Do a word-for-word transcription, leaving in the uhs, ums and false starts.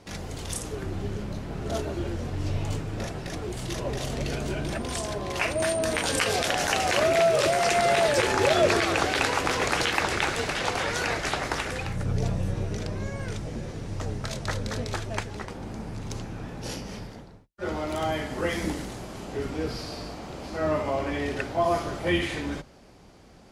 When I bring to this ceremony the qualification